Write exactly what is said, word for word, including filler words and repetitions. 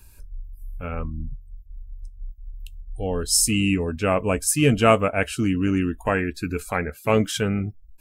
um, or C or Java. Like C and Java actually really require you to define a function